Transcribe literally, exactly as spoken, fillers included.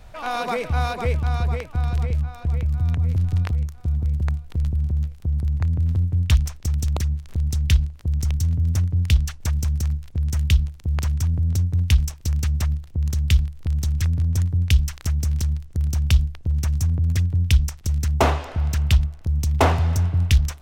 Okay, okay, okay, okay.